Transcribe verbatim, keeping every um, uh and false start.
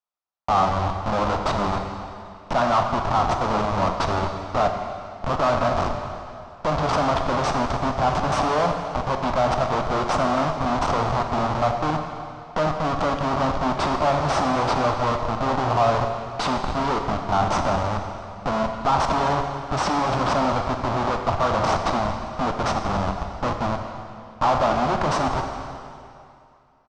um, in order to try not to pass the way you want to. But regardless, thank you so much for listening to Beatbox this year. I hope you guys have a great summer and you stay happy and healthy. Thank you, thank you, thank you to all the seniors who have worked really hard to create Beatbox. Um, last year, the seniors were some of the people who worked the hardest to make this agreement. Thank you. Alba and Lucas and